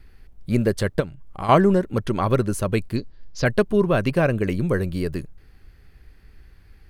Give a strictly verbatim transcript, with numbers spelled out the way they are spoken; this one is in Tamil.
இந்தச் சட்டம் ஆளுநர் மற்றும் அவரது சபைக்கு சட்டப்பூர்வ அதிகாரங்களையும் வழங்கியது.